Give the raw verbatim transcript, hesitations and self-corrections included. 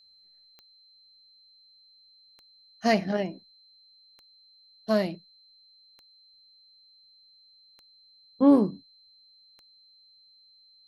はいはい。はい。うん。